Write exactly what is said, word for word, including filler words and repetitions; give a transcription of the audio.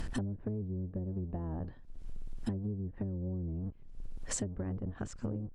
I'm afraid you'd better be bad. I give you fair warning, said Brandon huskily.